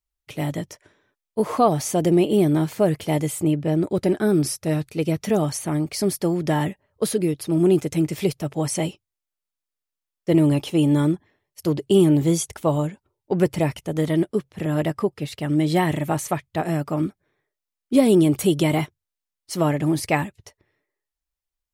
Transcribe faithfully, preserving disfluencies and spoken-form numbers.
klädet och schasade med ena förklädesnibben åt den anstötliga trasank som stod där och såg ut som om hon inte tänkte flytta på sig. Den unga kvinnan stod envist kvar och betraktade den upprörda kokerskan med djärva svarta ögon. Jag är ingen tiggare, svarade hon skarpt.